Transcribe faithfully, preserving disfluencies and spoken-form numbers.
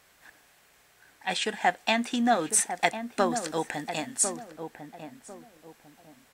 I should have empty nodes at both open ends.